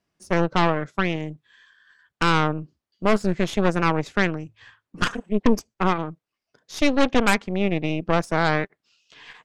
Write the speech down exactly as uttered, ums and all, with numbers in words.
necessarily call her a friend, um, mostly because she wasn't always friendly. But um, she lived in my community, bless her heart.